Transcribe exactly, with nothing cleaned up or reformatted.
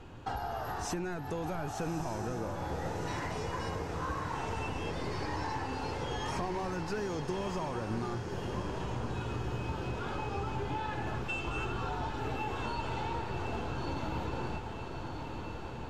现在都在声讨这个，他妈的，这有多少人呢？